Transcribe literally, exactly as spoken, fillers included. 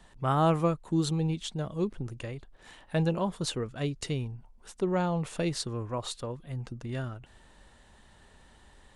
Marva Kuzminichna opened the gate, and an officer of eighteen, with the round face of a Rostov, entered the yard.